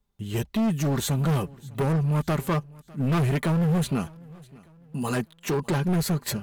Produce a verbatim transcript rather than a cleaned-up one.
यति जोडसँग बल मतर्फ नहिर्काउनुहोस् न, मलाई चोट लाग्न सक्छ।